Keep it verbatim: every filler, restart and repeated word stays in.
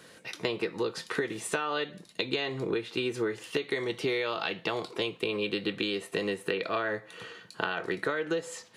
I think it looks pretty solid. Again, wish these were thicker material. I don't think they needed to be as thin as they are uh, regardless.